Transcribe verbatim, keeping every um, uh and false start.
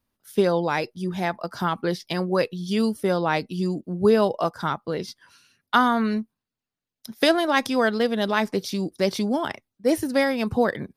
feel like you have accomplished and what you feel like you will accomplish. Um, feeling like you are living a life that you, that you want. This is very important.